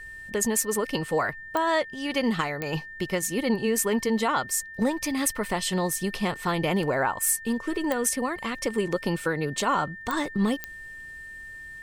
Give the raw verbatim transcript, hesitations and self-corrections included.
business was looking for. But you didn't hire me because you didn't use LinkedIn Jobs. LinkedIn has professionals you can't find anywhere else, including those who aren't actively looking for a new job, but might